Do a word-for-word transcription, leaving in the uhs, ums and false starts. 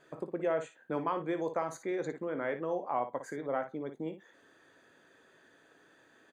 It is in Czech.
Na to podíváš, nebo mám dvě otázky, řeknu je najednou a pak se vrátíme k ní.